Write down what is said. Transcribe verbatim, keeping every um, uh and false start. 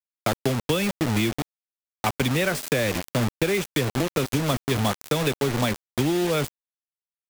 Acompanhe comigo. A primeira série são três perguntas, uma afirmação, depois mais duas,